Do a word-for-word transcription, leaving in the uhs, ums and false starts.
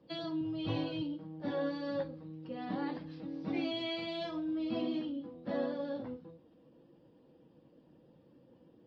Fill me up, God, fill me up.